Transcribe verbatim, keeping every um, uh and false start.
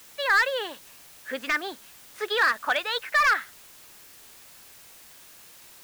あり。藤波、次はこれでいくから。